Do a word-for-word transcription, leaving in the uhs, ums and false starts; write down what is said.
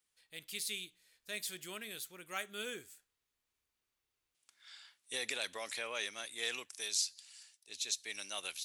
And Kissy, thanks for joining us. What a great move. Yeah, g'day, Bronk. How are you, mate? Yeah, look, there's there's just been another